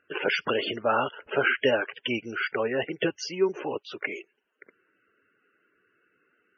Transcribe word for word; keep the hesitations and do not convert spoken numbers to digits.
Versprechen war, verstärkt gegen Steuerhinterziehung vorzugehen.